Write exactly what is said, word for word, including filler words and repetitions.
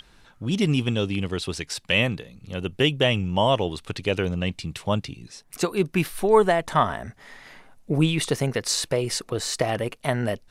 We didn't even know the universe was expanding. You know, the Big Bang model was put together in the nineteen twenties. So if before that time, we used to think that space was static and that